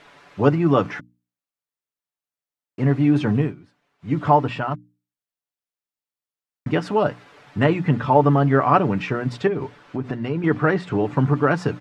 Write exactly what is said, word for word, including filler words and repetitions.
Whether you love true interviews or news, you call the shots. Guess what? Now you can call them on your auto insurance too with the Name Your Price tool from Progressive.